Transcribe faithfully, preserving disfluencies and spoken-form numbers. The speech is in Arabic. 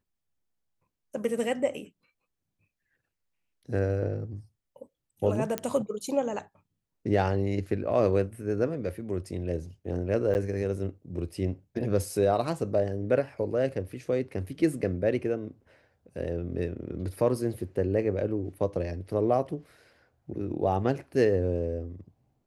طب بتتغدى ايه؟ آه والله الغدا بتاخد بروتين ولا لا؟ يعني في ال- اه هو دايما بيبقى فيه بروتين لازم، يعني الغدا لازم كده كده لازم بروتين بس على حسب بقى. يعني امبارح والله كان في شويه، كان في كيس جمبري كده م- م- متفرزن في التلاجة بقاله فتره، يعني فطلعته و- وعملت